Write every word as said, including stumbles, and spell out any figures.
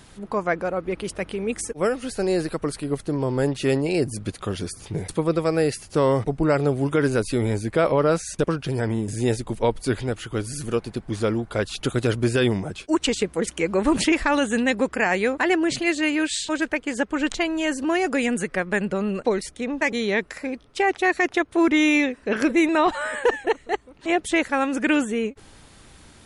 bukowego robi jakieś takie miksy. Uważam, że stan języka polskiego w tym momencie nie jest zbyt korzystny. Spowodowane jest to popularną wulgaryzacją języka oraz zapożyczeniami z języków obcych, na przykład zwroty typu zalukać, czy chociażby zajumać. Uczę się polskiego, bo przyjechała z innego kraju, ale myślę, że już może takie zapożyczenie z mojego języka będą polskim, takie jak ciacia, haciapuri, gdino. Ja przyjechałam z Gruzji.